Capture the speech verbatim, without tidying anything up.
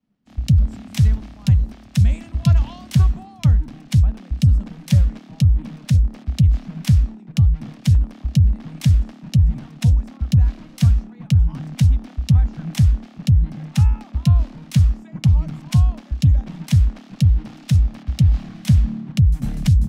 He's able to find it. Maiden one on the board. By the way, this is a very long video. It's completely not good in a five-minute game. Tina always on her back foot on Shreya, constantly keeping the pressure. Oh, oh, save the hunt. Oh, there's Tina.